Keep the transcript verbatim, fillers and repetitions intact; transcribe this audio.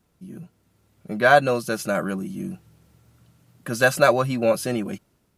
you. And God knows that's not really you. Because that's not what he wants anyway.